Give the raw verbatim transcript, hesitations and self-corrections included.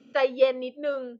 ใจเย็นนิดนึง